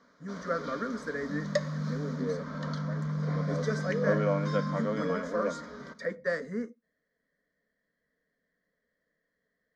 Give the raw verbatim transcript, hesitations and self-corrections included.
use you as my real estate agent, they wouldn't do something else, right? It's just like that. You win first, take that hit,